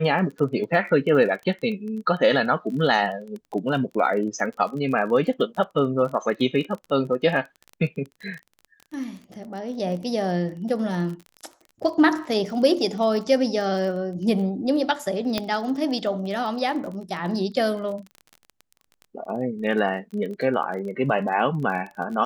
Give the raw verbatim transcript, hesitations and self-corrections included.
nhái một thương hiệu khác thôi, chứ về bản chất thì có thể là nó cũng là cũng là một loại sản phẩm nhưng mà với chất lượng thấp hơn thôi, hoặc là chi phí thấp hơn thôi chứ ha. Ai, thật bởi vậy cái giờ nói chung là quất mắt thì không biết gì thôi, chứ bây giờ nhìn giống như bác sĩ nhìn đâu cũng thấy vi trùng gì đó, không dám đụng chạm gì hết trơn luôn. Đấy, nên là những cái loại những cái bài báo mà hả, nói